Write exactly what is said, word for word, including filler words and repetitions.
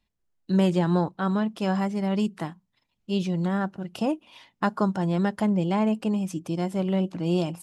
Me llamó, amor, ¿qué vas a hacer ahorita? Y yo, nada, ¿por qué? Acompáñame a Candelaria que necesito ir a hacerlo del predial.